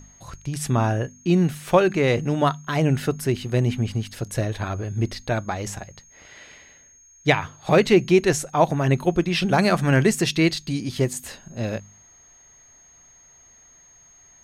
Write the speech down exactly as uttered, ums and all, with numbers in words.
diesmal in Folge Nummer einundvierzig, wenn ich mich nicht verzählt habe, mit dabei seid. Ja, heute geht es auch um eine Gruppe, die schon lange auf meiner Liste steht, die ich jetzt äh,